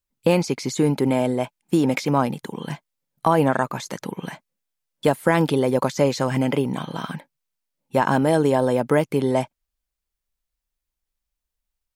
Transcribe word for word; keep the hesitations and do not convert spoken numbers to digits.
Ensiksi syntyneelle, viimeksi mainitulle, aina rakastetulle. Ja Frankille, joka seisoo hänen rinnallaan. Ja Amelialle ja Brettille.